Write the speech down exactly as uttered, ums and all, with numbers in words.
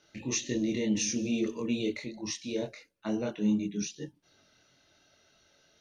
ikusten diren zubi horiek guztiak aldatu egin dituzte.